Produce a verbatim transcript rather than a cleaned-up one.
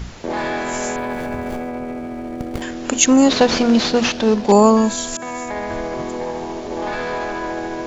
почему я совсем не слышу твой голос